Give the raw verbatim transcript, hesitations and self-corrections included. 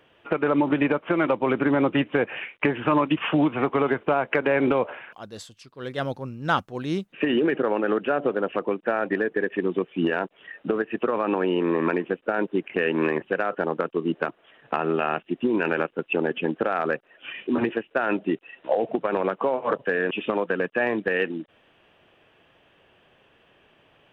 della mobilitazione dopo le prime notizie che si sono diffuse su quello che sta accadendo. Adesso ci colleghiamo con Napoli. Sì, io mi trovo nel loggiato della facoltà di lettere e filosofia, dove si trovano i manifestanti che in serata hanno dato vita alla sit-in nella stazione centrale. I manifestanti occupano la corte, ci sono delle tende.